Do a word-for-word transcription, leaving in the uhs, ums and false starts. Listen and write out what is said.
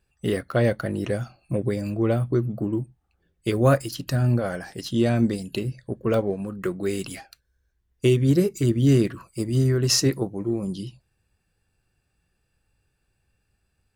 eyakaayakanira mu bwengula bw'eggulu ewa ekitangaala ekiyamba ente okulaba omuddo gw'erya. Ebire ebyeru ebyeyolese obulungi